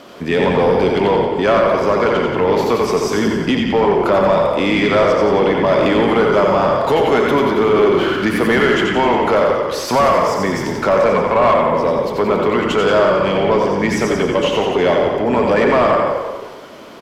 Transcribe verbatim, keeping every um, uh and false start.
gdje onda ovdje je bilo jako zagađen prostor sa svim i porukama, i razgovorima, i uvredama. Koliko je tu uh, difamirajućih poruka u stvarnom smislu, kazneno pravno, za gospodina Turudića ja ne ulazim, nisam vidio baš toliko jako puno, da ima